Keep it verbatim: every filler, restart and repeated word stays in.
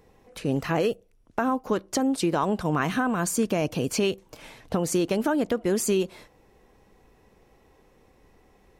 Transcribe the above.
團體，包括真主黨同埋哈馬斯嘅旗幟。同時警方亦都表示，